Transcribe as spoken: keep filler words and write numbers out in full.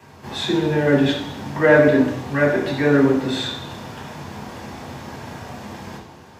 Sitting there, I just grab it and wrap it together with this